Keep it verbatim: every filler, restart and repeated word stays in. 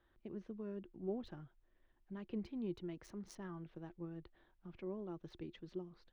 It was the word water, and I continued to make some sound for that word after all other speech was lost.